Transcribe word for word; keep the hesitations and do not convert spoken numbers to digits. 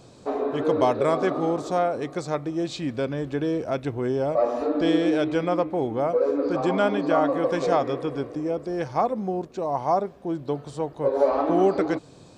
एक बार्डरां ते फोर्स आ, एक साडी ये शहीद ने जिहड़े अज होए आ ते अज इन्हां दा भोग आ ते जिन्हां ने जाके उत्थे शहादत दित्ती आ ते हर मोर्चा हर कोई दुख सुख कोर्ट